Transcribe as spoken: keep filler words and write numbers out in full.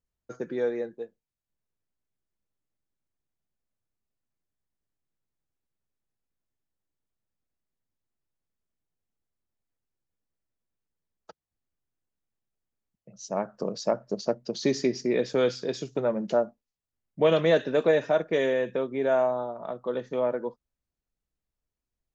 cepillo de dientes. Exacto, exacto, exacto. Sí, sí, sí, eso es, eso es fundamental. Bueno, mira, te tengo que dejar que tengo que ir a- al colegio a recoger.